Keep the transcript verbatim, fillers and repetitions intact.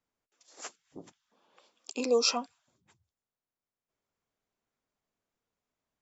илюша